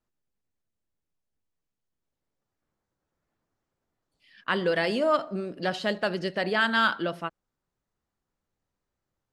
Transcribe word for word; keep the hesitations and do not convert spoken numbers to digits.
Allora, io mh, la scelta vegetariana l'ho fatta